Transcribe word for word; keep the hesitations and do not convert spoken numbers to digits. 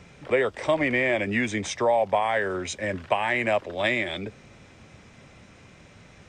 They are coming in and using straw buyers and buying up land